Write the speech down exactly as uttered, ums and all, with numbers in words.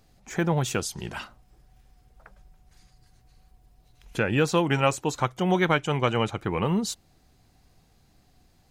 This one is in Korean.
최동호 씨였습니다. 자, 이어서 우리나라 스포츠 각 종목의 발전 과정을 살펴보는